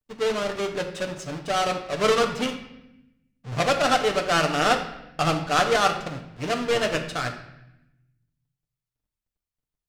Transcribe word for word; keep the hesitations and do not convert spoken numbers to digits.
इति मार्गे गच्छन् सञ्चारम् अवरुणद्धि भवतः एव कारणात् अहं कार्यार्थं विलम्बेन गच्छामि।